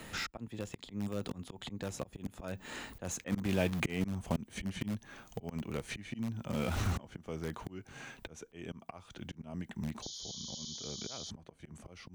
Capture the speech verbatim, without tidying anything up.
gespannt, wie das hier klingen wird. Und so klingt das auf jeden Fall, das Ambilight Game von Finfin und oder Fifin. Äh, auf jeden Fall sehr cool. Das A M acht Dynamik Mikrofon. Und äh, ja, das macht auf jeden Fall schon